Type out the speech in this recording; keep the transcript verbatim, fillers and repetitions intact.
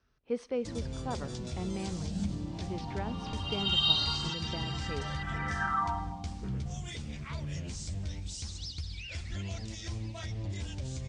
His face was clever and manly, but his dress was dandified and in bad taste. Moving out in space. If you're lucky, you might get a chance.